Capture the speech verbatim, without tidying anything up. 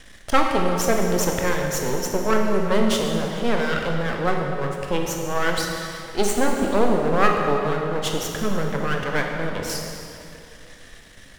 Talking of sudden disappearances, the one who mentioned of Hannah in that Leavenworth case of ours is not the only remarkable one which has come under my direct notice.